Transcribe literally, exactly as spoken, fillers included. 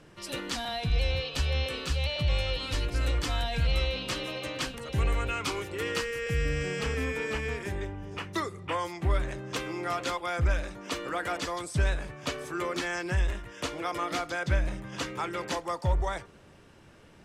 Took my yeah, yeah, yeah, you took my yeah, yeah. Sakuna mana muye, bombwe, ngada webe, ragatonse, flow nene, ngamara bebe, aloko boy cowboy.